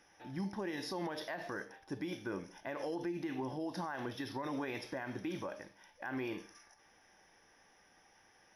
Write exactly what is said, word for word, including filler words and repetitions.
You put in so much effort to beat them, and all they did the whole time was just run away and spam the B button. I mean,